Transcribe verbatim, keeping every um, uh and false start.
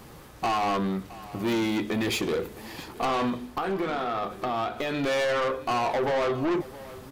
um, the initiative. Um, I'm going to uh, end there, uh, although I would